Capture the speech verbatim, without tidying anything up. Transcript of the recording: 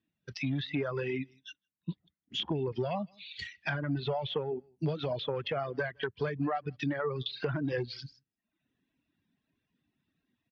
at the U C L A School of Law. Adam is also was also a child actor, played Robert De Niro's son as